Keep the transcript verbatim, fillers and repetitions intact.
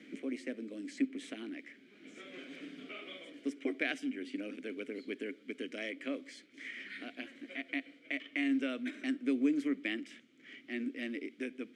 forty-seven going supersonic. Those poor passengers, you know, with their with their with their, with their Diet Cokes, uh, and um, and the wings were bent, and and it, the, the